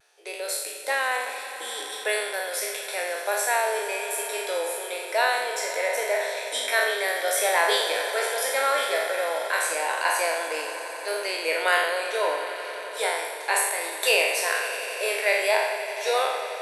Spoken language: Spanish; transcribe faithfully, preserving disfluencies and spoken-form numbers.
del hospital y, y preguntándose qué, qué había pasado. Él le dice que todo fue un engaño, etcétera, etcétera, y caminando hacia la villa, pues no se llama villa, pero hacia, hacia donde, donde el hermano de Joe, y hasta Ikea. O sea, en realidad yo